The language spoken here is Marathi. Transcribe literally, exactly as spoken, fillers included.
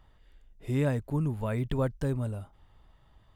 हे ऐकून वाईट वाटतंय मला.